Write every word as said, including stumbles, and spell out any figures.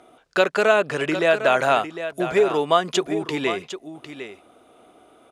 कर्करा घरडिल्या दाढा उभे रोमांच उठिले